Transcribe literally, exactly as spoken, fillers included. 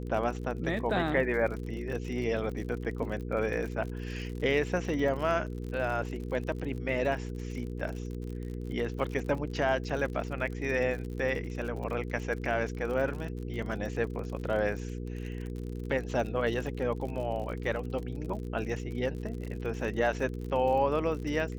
Está bastante ¿Neta? cómica y divertida. Sí, al ratito te comento de esa. Esa se llama Las cincuenta primeras citas. Y es porque a esta muchacha le pasa un accidente y se le borra el cassette cada vez que duerme. Y amanece pues otra vez pensando. Ella se quedó como que era un domingo al día siguiente. Entonces ella hace todos los días